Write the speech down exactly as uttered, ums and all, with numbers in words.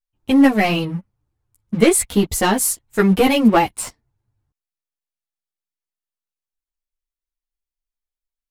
in the rain. This keeps us from getting wet.